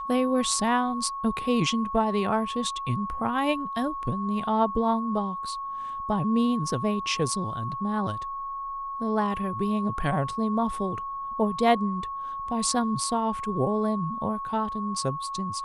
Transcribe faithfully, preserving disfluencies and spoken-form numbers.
They were sounds occasioned by the artist in prying open the oblong box by means of a chisel and mallet, the latter being apparently muffled or deadened by some soft woolen or cotton substance